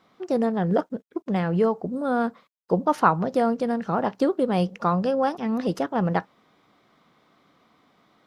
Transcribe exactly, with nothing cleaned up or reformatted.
Cho nên là lúc lúc nào vô cũng, ơ, cũng có phòng hết trơn, cho nên khỏi đặt trước đi mày, còn cái quán ăn thì chắc là mình đặt